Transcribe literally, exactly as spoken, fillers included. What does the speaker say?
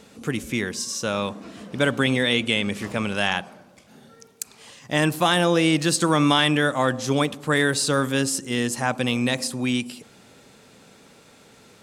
pretty fierce. So you better bring your A game if you're coming to that. And finally, just a reminder, our joint prayer service is happening next week